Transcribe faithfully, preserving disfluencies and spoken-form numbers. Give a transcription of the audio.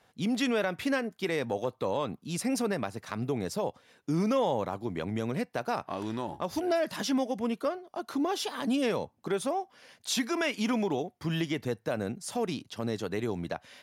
임진왜란 피난길에 먹었던 이 생선의 맛에 감동해서 은어라고 명명을 했다가 아, 은어. 아, 훗날 다시 먹어보니까 아, 그 맛이 아니에요. 그래서 지금의 이름으로 불리게 됐다는 설이 전해져 내려옵니다.